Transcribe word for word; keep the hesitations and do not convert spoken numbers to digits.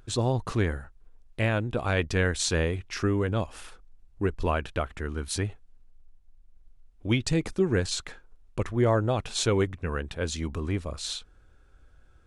"It's all clear, and I dare say true enough," replied Doctor Livesey. "We take the risk, but we are not so ignorant as you believe us."